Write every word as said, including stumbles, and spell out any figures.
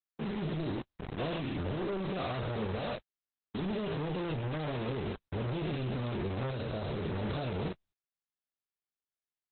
వారికి మూడు రోజుల ఆధారంగా వివిధ రూపాల విమానాలను వర్గీకరించిన విమాన శాస్త్ర గ్రంథాలను